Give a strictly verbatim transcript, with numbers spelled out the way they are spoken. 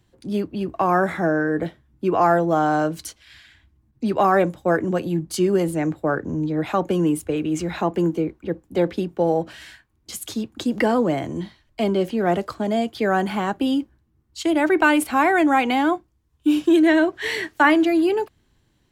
you you are heard, you are loved, you are important. What you do is important. You're helping these babies. You're helping their your, their people. Just keep keep going. And if you're at a clinic, you're unhappy, shit, everybody's hiring right now. You know, find your unicorn.